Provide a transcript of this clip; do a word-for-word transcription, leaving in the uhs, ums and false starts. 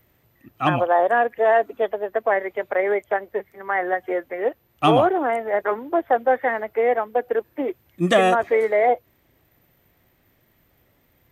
அவ்வளவு இருக்கு. அது கிட்டத்தட்ட பாடிருக்கேன். பிரைவேட் சாங்ஸ், சினிமா எல்லாம் சேர்த்து ஒரு ரொம்ப சந்தோஷம் எனக்கு, ரொம்ப திருப்தி. இந்த